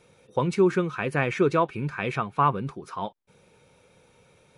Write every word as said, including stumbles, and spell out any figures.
黄秋生还在社交平台上发文吐槽。